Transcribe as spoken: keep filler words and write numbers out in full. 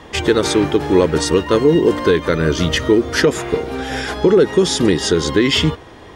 Ještě na soutoku Labe s Vltavou obtékané říčkou Pšovkou. Podle Kosmy se zdejší